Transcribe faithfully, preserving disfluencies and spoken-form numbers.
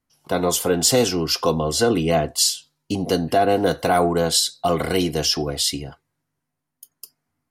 Tant els francesos com els aliats intentaren atraure's al rei de Suècia.